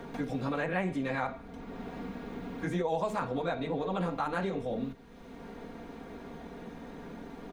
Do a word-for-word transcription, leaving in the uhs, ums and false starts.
คือผมทำอะไรไม่ได้จริงๆนะครับคือซีอีโอเขาสั่งผมมาแบบนี้ผมก็ต้องมาทำตามหน้าที่ของผม